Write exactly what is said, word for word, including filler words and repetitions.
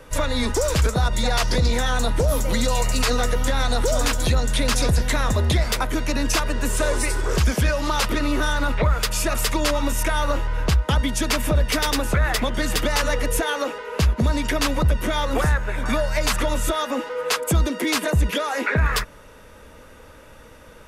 Front of you, the lobby out Benihana. We all eating like a diner. Young king chase a comma. I cook it and chop it to serve it. The Ville my Benihana. Chef school, I'm a scholar. I be drinking for the commas. My bitch bad like a Tyler. Money coming with the problems. Lil Ace gon' solve them. Till them peas, that's a garden.